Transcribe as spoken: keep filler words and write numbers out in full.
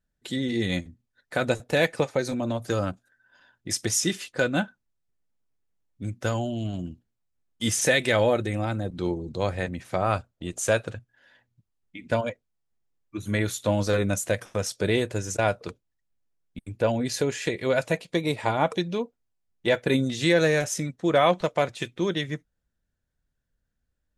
que cada tecla faz uma nota específica, né? Então, e segue a ordem lá, né, do dó, ré, mi, fá e etcétera. Então, é- os meios tons ali nas teclas pretas, exato. Então, isso eu, che... eu até que peguei rápido e aprendi a ler assim por alto a partitura e vi